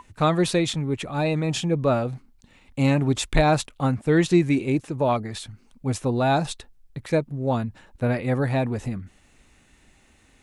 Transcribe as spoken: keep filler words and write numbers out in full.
conversation which I mentioned above and which passed on Thursday the eighth of August was the last, except one, that I ever had with him.